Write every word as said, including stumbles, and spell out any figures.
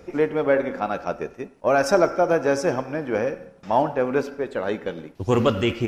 Plate में बैठ के खाना खाते थे और ऐसा लगता था जैसे हमने जो है माउंट एवरेस्ट पे चढ़ाई कर ली। गुर्बत देखी